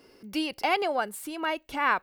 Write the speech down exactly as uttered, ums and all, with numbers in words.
Did anyone see my cap?